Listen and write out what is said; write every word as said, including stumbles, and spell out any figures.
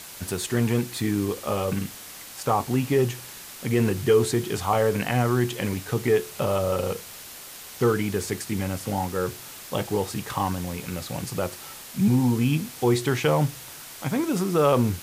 It's astringent to um, stop leakage. Again, the dosage is higher than average, and we cook it uh, thirty to sixty minutes longer, like we'll see commonly in this one. So that's Mouli oyster shell. I think this is um,